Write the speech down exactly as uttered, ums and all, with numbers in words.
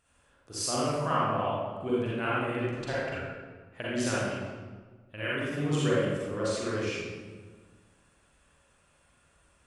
The son of Cromwell, who had been nominated protector, had resigned, and everything was ready for restoration.